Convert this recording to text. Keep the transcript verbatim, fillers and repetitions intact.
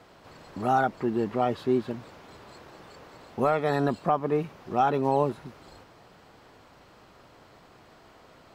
right up to the dry season, working in the property, riding horses.